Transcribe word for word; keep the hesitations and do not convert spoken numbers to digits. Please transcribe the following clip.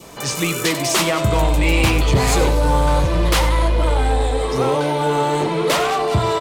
Just leave, baby, see, I'm gon' need you too.